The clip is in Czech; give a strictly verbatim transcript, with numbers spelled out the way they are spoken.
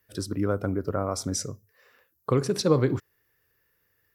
přes brýle tam, kde to dává smysl. Kolik se třeba vy už